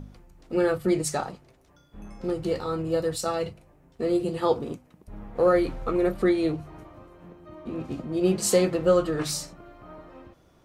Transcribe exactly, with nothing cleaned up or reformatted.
I'm gonna free this guy. I'm gonna get on the other side. Then you can help me. Alright, I'm gonna free you. You, you need to save the villagers.